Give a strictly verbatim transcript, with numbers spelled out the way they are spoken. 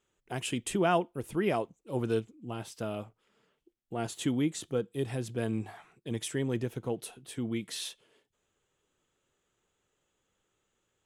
actually two out or three out over the last uh, last two weeks, but it has been an extremely difficult two weeks